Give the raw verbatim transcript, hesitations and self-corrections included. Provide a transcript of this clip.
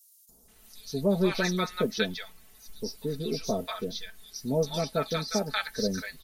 Uważaj pan na przeciąg, powtórzył uparcie. Można czasem kark skręcić.